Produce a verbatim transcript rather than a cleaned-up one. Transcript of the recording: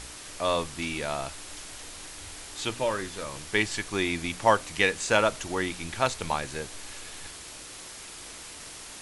of the uh, Safari Zone. Basically, the part to get it set up to where you can customize it.